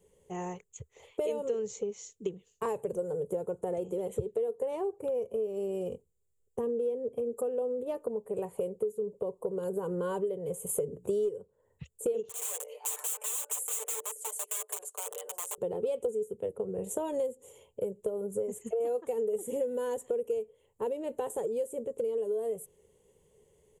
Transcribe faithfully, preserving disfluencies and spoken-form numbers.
Exacto. Pero, Entonces, dime. ah, perdóname, te iba a cortar ahí, te iba a decir, pero creo que eh, también en Colombia como que la gente es un poco más amable en ese sentido. Sí. Siempre, creo que los colombianos son súper abiertos y súper conversones, entonces creo que han de ser más, porque a mí me pasa, yo siempre he tenido la duda de